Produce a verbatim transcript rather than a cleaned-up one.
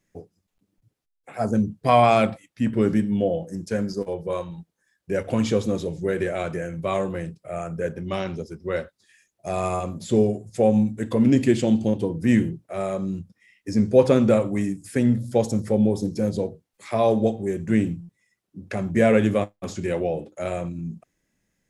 has empowered people a bit more in terms of um, their consciousness of where they are, their environment, and their demands, as it were. Um, so from a communication point of view, um, it's important that we think first and foremost in terms of how what we're doing can bear relevance to their world. Um,